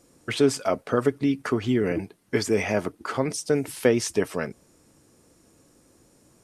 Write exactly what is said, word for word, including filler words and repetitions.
Forces are perfectly coherent if they have a constant phase difference.